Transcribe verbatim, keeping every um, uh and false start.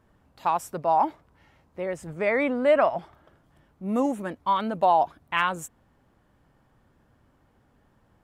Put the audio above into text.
toss the ball. There's very little movement on the ball as